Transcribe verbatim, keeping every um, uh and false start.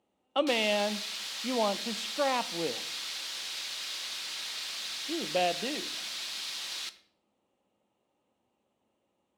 a man you want to scrap with. He's a bad dude.